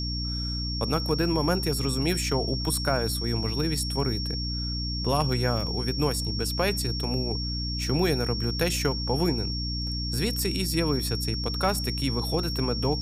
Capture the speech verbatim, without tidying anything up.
Однак в один момент я зрозумів, що упускаю свою можливість творити. Благо я у відносній безпеці, тому чому я не роблю те, що повинен? Звідси і з'явився цей подкаст, який виходитиме до